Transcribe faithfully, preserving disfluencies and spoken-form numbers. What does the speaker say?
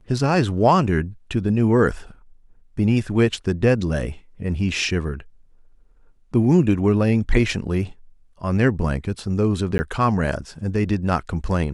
His eyes wandered to the new earth, beneath which the dead lay, and he shivered. The wounded were laying patiently on their blankets and those of their comrades, and they did not complain.